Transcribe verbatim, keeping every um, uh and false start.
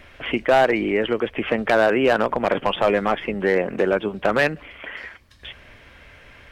ficar, i és el que estic fent cada dia, no?, com a responsable màxim de, de l'Ajuntament,